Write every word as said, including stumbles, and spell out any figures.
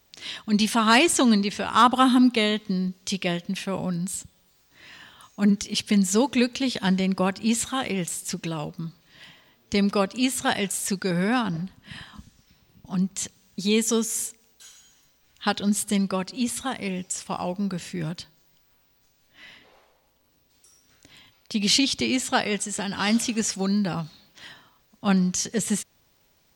Und die Verheißungen, die für Abraham gelten, die gelten für uns. Und ich bin so glücklich, an den Gott Israels zu glauben, dem Gott Israels zu gehören. Und Jesus hat uns den Gott Israels vor Augen geführt. Die Geschichte Israels ist ein einziges Wunder. Und es ist